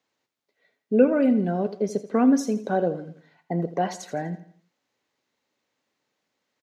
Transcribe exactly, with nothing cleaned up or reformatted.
Lurian Nod is a promising Padawan and the best friend.